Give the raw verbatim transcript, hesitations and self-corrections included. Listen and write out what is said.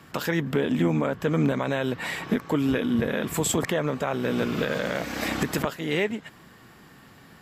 تقريب اليوم تممنا معناها كل الفصول كامله نتاع الاتفاقيه هذه.